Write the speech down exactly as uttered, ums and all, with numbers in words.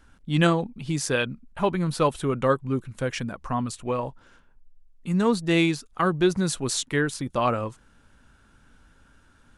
"You know," he said, helping himself to a dark blue confection that promised well, "in those days, our business was scarcely thought of.